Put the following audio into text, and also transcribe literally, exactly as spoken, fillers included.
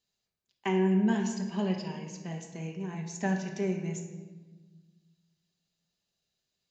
And I must apologise first thing. I've started doing this